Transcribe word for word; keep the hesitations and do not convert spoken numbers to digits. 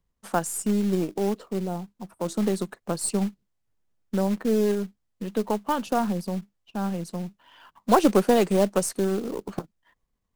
facile et autres là, en fonction des occupations. Donc, euh, je te comprends, tu as raison. Tu as raison. Moi, je préfère les grillades parce que